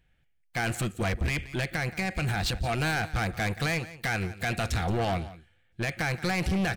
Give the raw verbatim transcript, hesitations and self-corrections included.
การฝึกไหวพริบและการแก้ปัญหาเฉพาะหน้าผ่านการแกล้งกันกันตถาวรและการแกล้งที่หนัก